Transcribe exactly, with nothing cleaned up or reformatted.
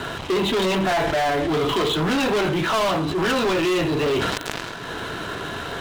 into an impact bag with a push. So really what it becomes, really what it is, is a